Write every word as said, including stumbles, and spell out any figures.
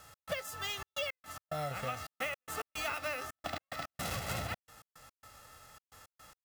This means yes! Okay. I must head to the others!